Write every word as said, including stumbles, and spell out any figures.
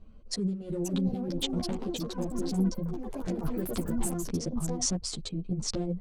So they made a wooden image which was represented and uplifted the penalties upon the substitute instead.